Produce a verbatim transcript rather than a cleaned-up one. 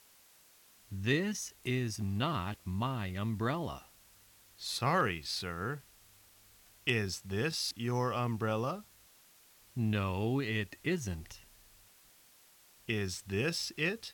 This is not my umbrella. Sorry, sir. Is this your umbrella? No, it isn't. Is this it?